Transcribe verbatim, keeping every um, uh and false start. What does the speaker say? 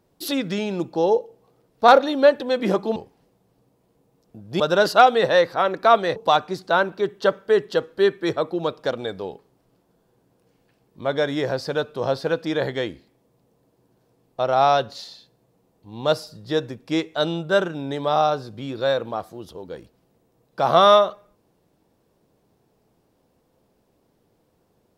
इसी दीन को पार्लियामेंट में भी हुकूम, मदरसा में है, खानका में, पाकिस्तान के चप्पे चप्पे पे हुकूमत करने दो। मगर ये हसरत तो हसरत ही रह गई। और आज मस्जिद के अंदर नमाज भी गैर महफूज हो गई। कहाँ